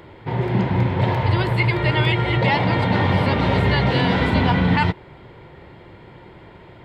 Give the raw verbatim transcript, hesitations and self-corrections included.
Видимо, с этим